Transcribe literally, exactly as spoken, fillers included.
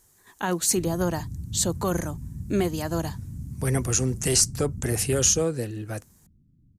auxiliadora, socorro, mediadora. Bueno, pues un texto precioso del Vaticano.